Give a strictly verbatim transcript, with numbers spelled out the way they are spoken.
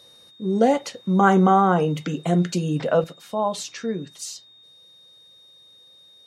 Let my mind be emptied of false truths.